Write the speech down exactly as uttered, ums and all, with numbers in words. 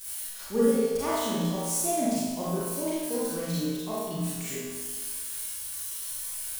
with a detachment of seventy of the forty-fourth Regiment of Infantry.